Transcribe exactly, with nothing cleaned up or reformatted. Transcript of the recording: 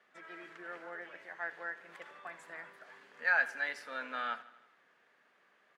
To give you to be rewarded with your hard work and get the points there. Yeah, it's nice when uh,